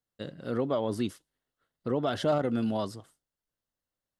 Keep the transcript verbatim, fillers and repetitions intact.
ربع وظيفة. ربع شهر من موظف.